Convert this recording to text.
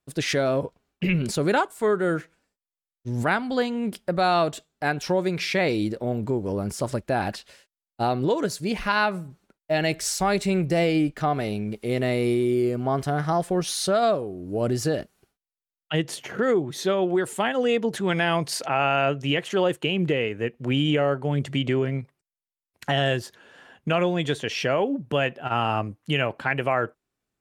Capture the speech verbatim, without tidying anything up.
of the show. So without further rambling about and throwing shade on Google and stuff like that, um, Lotus, we have an exciting day coming in a month and a half or so. What is it? It's true. So we're finally able to announce uh, the Extra Life Game Day that we are going to be doing as not only just a show, but, um, you know, kind of our